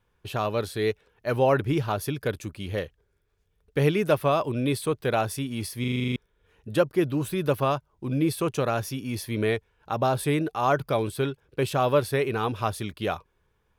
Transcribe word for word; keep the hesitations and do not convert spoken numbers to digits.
पेशावर से अवार्ड भी हासिल कर चुकी है। पहली दफ़ा उन्नीस सौ तिरासी ईस्वी जबकि दूसरी दफ़ा उन्नीस सौ चौरासी ईस्वी में अब्बासिन आर्ट काउंसिल पेशावर से इनाम हासिल किया।